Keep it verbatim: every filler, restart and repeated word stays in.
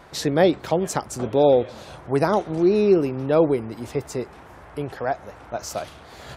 Actually make contact to the ball without really knowing that you've hit it incorrectly, let's say.